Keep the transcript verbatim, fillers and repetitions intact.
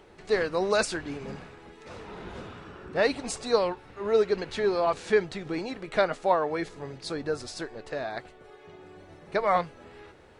There, the lesser demon. Now you can steal a really good material off of him too, but you need to be kind of far away from him so he does a certain attack. Come on.